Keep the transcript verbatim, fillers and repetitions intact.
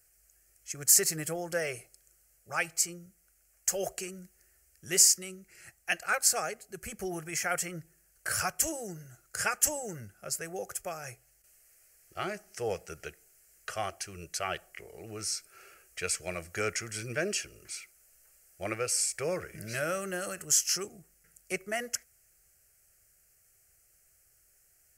She would sit in it all day, writing, talking, listening, and outside the people would be shouting, "Khatun, Khatun," as they walked by. I thought that the cartoon title was just one of Gertrude's inventions, one of her stories. No, no, it was true. It meant